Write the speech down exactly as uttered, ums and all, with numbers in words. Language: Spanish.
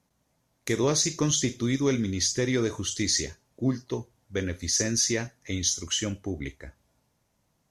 Quedó así constituido el Ministerio de Justicia, Culto, Beneficencia e Instrucción Pública.